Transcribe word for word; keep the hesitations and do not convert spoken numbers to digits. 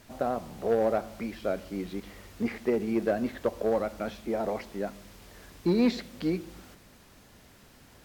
Τα μπόρα πίσω αρχίζει, νυχτερίδα, νυχτοκόρακας, η αρρώστια. Η ίσκη